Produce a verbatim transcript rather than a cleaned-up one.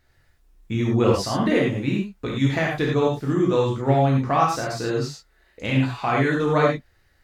You will someday maybe, but you have to go through those growing processes and hire the right